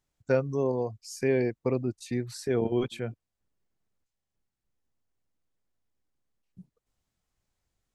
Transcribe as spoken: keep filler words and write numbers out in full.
Tentando ser produtivo, ser útil.